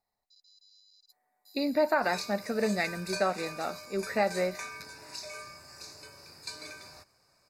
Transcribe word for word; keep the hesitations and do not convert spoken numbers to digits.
Un peth arall mae'r cyfryngau'n ymddiddori ynddo yw crefydd.